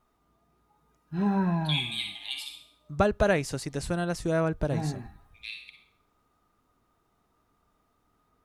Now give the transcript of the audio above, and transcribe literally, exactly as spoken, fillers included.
Ah. Valparaíso, si te suena la ciudad de Valparaíso. Ah.